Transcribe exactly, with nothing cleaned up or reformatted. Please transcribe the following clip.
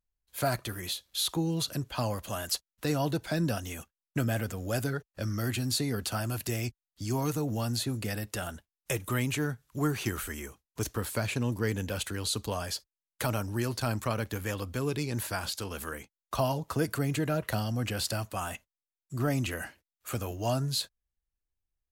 Factories, schools, and power plants, they all depend on you. No matter the weather, emergency, or time of day, you're the ones who get it done. At Grainger, we're here for you with professional-grade industrial supplies. Count on real-time product availability and fast delivery. Call, click Grainger dot com, or just stop by. Grainger, for the ones